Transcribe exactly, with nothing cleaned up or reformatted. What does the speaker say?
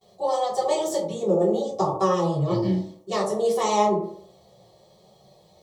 กลัวเราจะไม่รู้สึกดีเหมือนวันนี้ต่อไปเนาะอยากจะมีแฟน